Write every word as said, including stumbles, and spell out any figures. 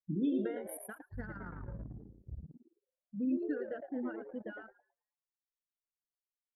Liebe Sascha, wie schön, dass du heute da bist.